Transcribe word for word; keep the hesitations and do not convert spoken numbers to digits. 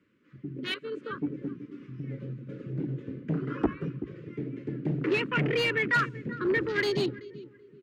ये फिर इसको ये फट रही है बेटा, हमने फोड़ी नहीं।